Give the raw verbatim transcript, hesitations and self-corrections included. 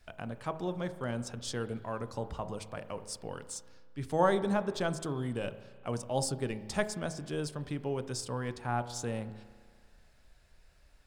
and a couple of my friends had shared an article published by Outsports. Before I even had the chance to read it, I was also getting text messages from people with this story attached saying,